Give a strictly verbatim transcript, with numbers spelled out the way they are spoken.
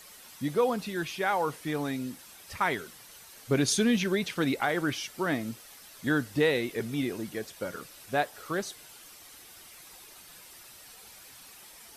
You go into your shower feeling tired, but as soon as you reach for the Irish Spring, your day immediately gets better. That crisp,